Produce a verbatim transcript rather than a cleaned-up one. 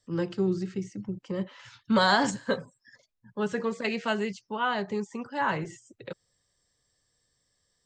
Não é que eu use Facebook, né? Mas você consegue fazer, tipo, ah, eu tenho cinco reais.